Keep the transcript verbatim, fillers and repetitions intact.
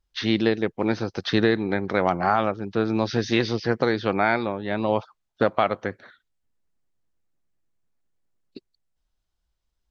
chile, le pones hasta chile en, en rebanadas, entonces no sé si eso sea tradicional o ya no sea parte.